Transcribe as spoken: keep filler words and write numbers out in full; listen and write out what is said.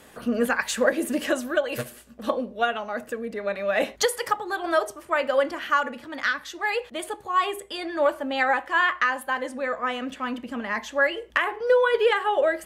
as actuaries, because really, what on earth do we do anyway? Just a couple little notes before I go into how to become an actuary. This applies in North America, as that is where I am trying to become an actuary. I have no idea how it works